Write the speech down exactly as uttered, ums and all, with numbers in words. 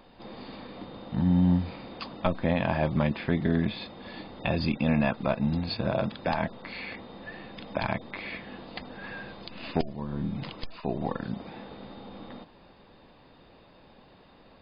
Mm, okay, I have my triggers as the internet buttons, uh, back, back, forward, forward.